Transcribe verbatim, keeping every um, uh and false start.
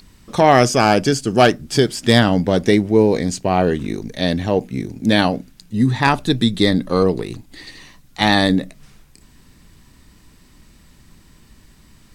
car aside, just to write tips down, but they will inspire you and help you. Now, you have to begin early. And